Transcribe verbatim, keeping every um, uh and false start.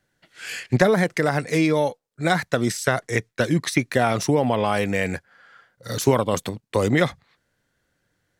Niin tällä hetkellähän ei ole nähtävissä, että yksikään suomalainen suoratoistotoimija